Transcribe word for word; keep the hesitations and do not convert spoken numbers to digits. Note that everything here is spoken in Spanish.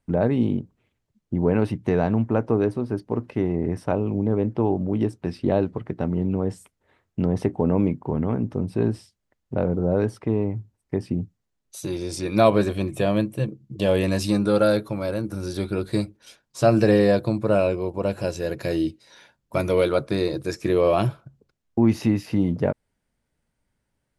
y, y bueno, si te dan un plato de esos es porque es algún evento muy especial, porque también no es, no es económico, ¿no? Entonces, la verdad es que, que sí. Sí, sí, sí. No, pues definitivamente ya viene siendo hora de comer, entonces yo creo que saldré a comprar algo por acá cerca y cuando vuelva te, te escribo, ¿va? Uy, sí, sí, ya